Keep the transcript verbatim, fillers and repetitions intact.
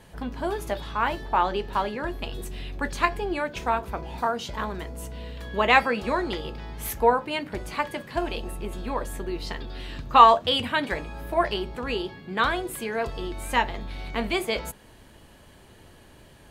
composed of high-quality polyurethanes, protecting your truck from harsh elements. Whatever your need, Scorpion Protective Coatings is your solution. Call eight hundred, four eight three, nine zero eight seven and visit